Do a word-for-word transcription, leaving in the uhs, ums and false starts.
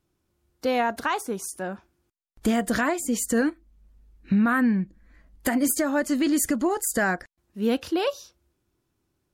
Der dreißigste. Der dreißigste? Mann, dann ist ja heute Willis Geburtstag. Wirklich?